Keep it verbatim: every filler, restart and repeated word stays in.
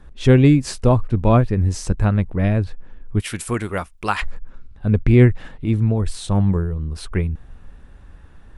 Shirley stalked about in his satanic red, which would photograph black and appear even more sombre on the screen.